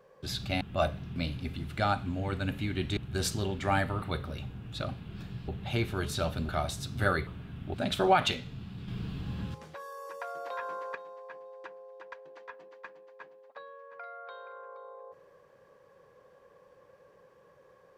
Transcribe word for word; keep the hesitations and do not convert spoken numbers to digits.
This can, but me, if you've got more than a few to do, this little driver quickly. So it will pay for itself in costs very well. Thanks for watching.